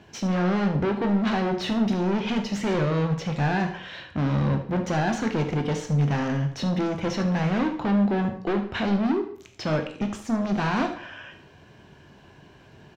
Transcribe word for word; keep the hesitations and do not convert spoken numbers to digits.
지면 녹음할 준비해 주세요. 제가 어, 문자 소개해 드리겠습니다. 준비되셨나요? 공공오팔 님, 저 읽습니다.